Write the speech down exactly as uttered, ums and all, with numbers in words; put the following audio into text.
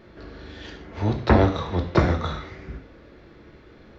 вот так вот так